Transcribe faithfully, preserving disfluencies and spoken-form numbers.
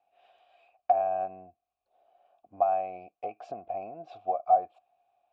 and my aches and pains, what I